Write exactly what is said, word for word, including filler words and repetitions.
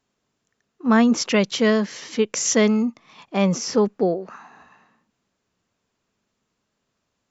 Mind Stretcher Frixion and So Pho